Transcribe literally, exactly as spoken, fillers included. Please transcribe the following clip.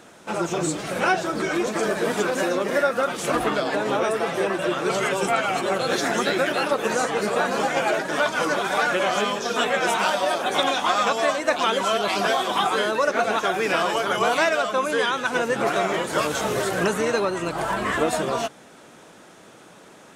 كابتن ايدك معلش انا بقول لك احنا متوبين اهو ما مالي متوبين يا عم احنا نزيد نزل ايدك بعد اذنك.